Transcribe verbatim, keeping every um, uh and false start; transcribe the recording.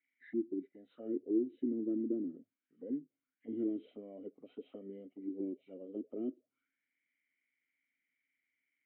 Tipo de pensar, ou se não vai mudar nada, tá bem? Em relação ao reprocessamento de votos de Águas da Prata,